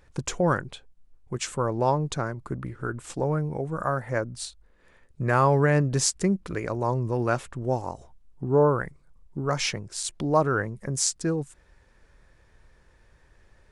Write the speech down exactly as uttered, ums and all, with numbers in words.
The torrent, which for a long time could be heard flowing over our heads, now ran distinctly along the left wall, roaring, rushing, spluttering, and still